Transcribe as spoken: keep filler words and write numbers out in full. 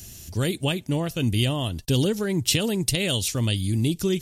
Great White North and beyond, delivering chilling tales from a uniquely